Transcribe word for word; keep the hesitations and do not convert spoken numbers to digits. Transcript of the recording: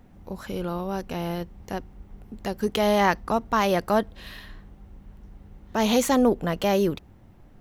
โอเคแล้วว่าแกแต่แต่คือแกอะก็ไปอะก็ไปให้สนุกนะแกอยู่